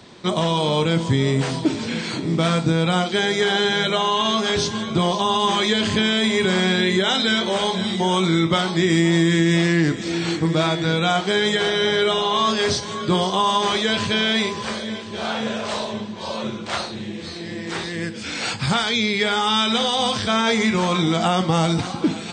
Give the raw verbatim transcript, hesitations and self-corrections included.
عارفی بدرقه راهش دعای خیره یل ام البنین بدرقه راهش دعای خیر حی علی خیر العمل